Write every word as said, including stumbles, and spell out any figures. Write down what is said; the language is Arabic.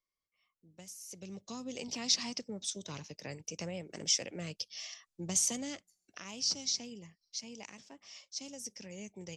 بس بالمقابل انت عايشه حياتك مبسوطه، على فكره انت تمام، انا مش فارق معاكي. بس انا عايشه شايله شايله عارفه، شايله ذكريات